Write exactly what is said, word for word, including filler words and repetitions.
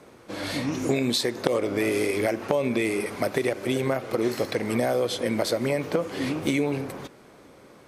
Un sector de galpón de materias primas, productos terminados, envasamiento y un